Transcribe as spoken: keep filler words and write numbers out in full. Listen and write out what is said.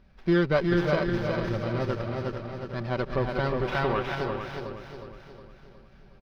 Fear that the sadness of another, another, another, and had a profound, profound,